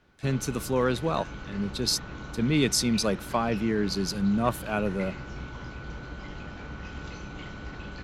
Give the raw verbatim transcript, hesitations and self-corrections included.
pinned to the floor as well. And it just, to me, it seems like five years is enough out of the